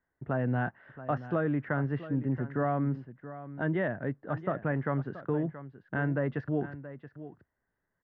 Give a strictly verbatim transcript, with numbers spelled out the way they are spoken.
playing that. I slowly transitioned into drums, and yeah, I, I started playing drums at school, and they just walked